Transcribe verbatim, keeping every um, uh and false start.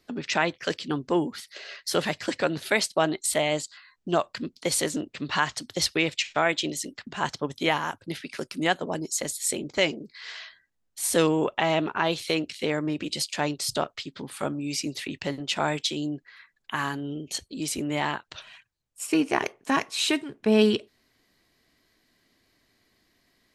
And we've tried clicking on both. So if I click on the first one, it says, not this isn't compatible, this way of charging isn't compatible with the app. And if we click on the other one, it says the same thing. So um, I think they're maybe just trying to stop people from using three-pin charging and using the app. See, that that shouldn't be